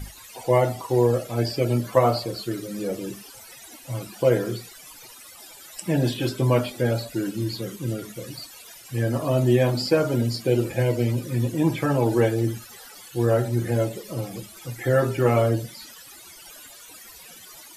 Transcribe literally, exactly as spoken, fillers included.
quad-core i seven processor than the other uh, players, and it's just a much faster user interface. And on the M seven, instead of having an internal RAID where you have uh, a pair of drives